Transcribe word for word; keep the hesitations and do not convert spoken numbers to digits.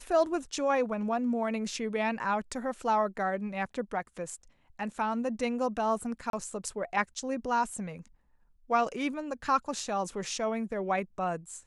filled with joy when one morning she ran out to her flower garden after breakfast and found the dingle bells and cowslips were actually blossoming, while even the cockleshells were showing their white buds.